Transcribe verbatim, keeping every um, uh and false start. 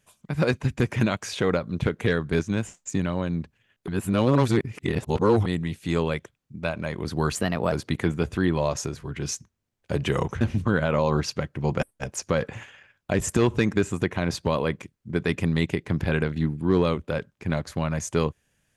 I thought that the Canucks showed up and took care of business, you know, and no one was made me feel like that night was worse than it was because the three losses were just a joke. We're at all respectable bets, but I still think this is the kind of spot like that they can make it competitive. You rule out that Canucks one. I still